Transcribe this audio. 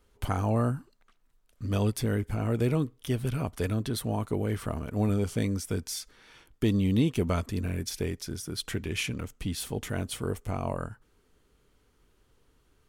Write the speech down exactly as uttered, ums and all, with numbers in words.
power, military power, they don't give it up. They don't just walk away from it. One of the things that's been unique about the United States is this tradition of peaceful transfer of power.